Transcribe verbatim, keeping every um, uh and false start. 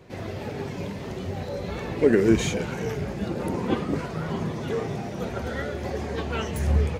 Look at this shit.